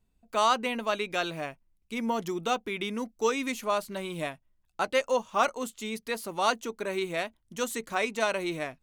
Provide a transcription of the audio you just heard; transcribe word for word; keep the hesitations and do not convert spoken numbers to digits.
ਉਕਾ ਦੇਣ ਵਾਲੀ ਗੱਲ ਹੈ ਕਿ ਮੌਜੂਦਾ ਪੀੜ੍ਹੀ ਨੂੰ ਕੋਈ ਵਿਸ਼ਵਾਸ ਨਹੀਂ ਹੈ ਅਤੇ ਉਹ ਹਰ ਉਸ ਚੀਜ਼ 'ਤੇ ਸਵਾਲ ਚੁੱਕ ਰਹੀ ਹੈ ਜੋ ਸਿਖਾਈ ਜਾ ਰਹੀ ਹੈ।